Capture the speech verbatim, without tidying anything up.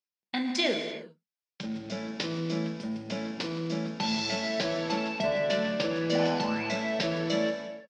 and do.